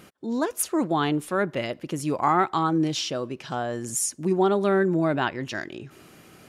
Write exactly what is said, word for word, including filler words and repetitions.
Let's rewind for a bit because you are on this show because we want to learn more about your journey.